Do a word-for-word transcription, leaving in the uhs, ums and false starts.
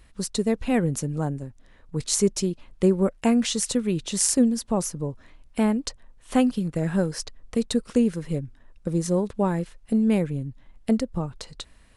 was to their parents in London, which city they were anxious to reach as soon as possible, and, thanking their host, they took leave of him, of his old wife and Marian, and departed.